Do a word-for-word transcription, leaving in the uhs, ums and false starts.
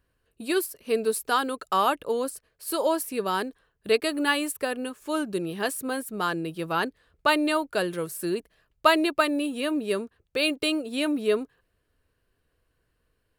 یُس ہندوستانُک آرٹ اوس سُہ اوس یِوان رِکگنایز کرنہٕ فُل دُنیاہَس منٛز ماننہٕ یِوان پننٮ۪و کلرو سۭتۍ پننہِ پننہِ یِم یِم پینٹنگ یِم یِم۔